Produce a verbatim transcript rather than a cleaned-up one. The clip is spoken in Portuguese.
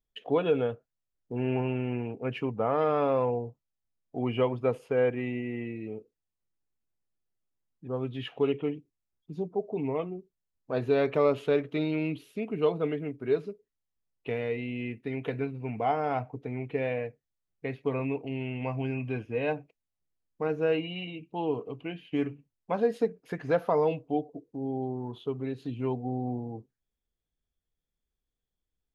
escolha, né? Um Until Dawn, os jogos da série. Jogos de escolha que eu fiz um pouco o nome, mas é aquela série que tem uns cinco jogos da mesma empresa, que é, e tem um que é dentro de um barco, tem um que é, que é explorando um- uma ruína no deserto. Mas aí, pô, eu prefiro. Mas aí, se você quiser falar um pouco o- sobre esse jogo